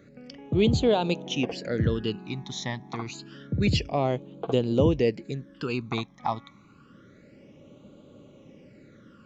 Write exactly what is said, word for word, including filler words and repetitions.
Green ceramic chips are loaded into centers, which are then loaded into a baked out